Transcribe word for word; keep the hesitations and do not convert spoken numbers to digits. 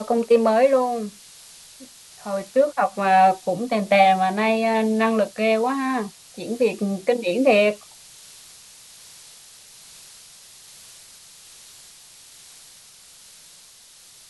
công ty mới luôn. Hồi trước học mà cũng tèn tè mà nay à, năng lực ghê quá ha. Chuyển việc kinh điển thiệt.